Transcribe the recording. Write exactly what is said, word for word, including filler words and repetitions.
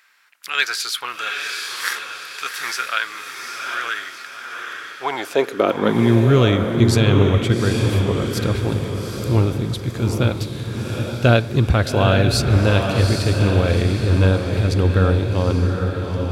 I think that's just one of the the things that I'm really... When you think about it, right, when you really examine what you're grateful for, that's definitely one of the things, because that that impacts lives, and that can't be taken away, and that has no bearing on